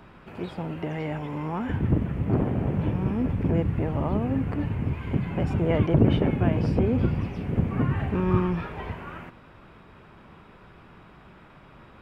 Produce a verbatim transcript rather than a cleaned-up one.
qui sont derrière moi. Mmh, les pirogues. Parce qu'il y a des pêcheurs par ici. Mmh.